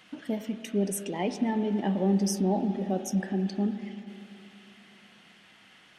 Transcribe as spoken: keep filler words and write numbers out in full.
Präfektur des gleichnamigen Arrondissements und gehört zum Kanton